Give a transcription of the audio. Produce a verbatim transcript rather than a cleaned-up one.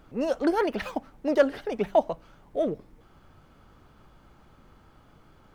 เงื้อเลื่อนอีกแล้วมึงจะเลื่อนอีกแล้วโอ้